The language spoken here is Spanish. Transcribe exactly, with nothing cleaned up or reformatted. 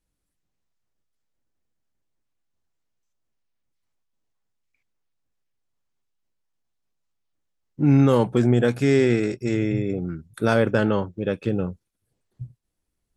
No, pues mira que eh, la verdad no, mira que no.